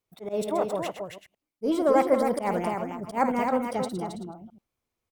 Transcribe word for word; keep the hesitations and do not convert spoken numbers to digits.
Today's Torah portion. These are the records of the tabernacle, the tabernacle of the testimony.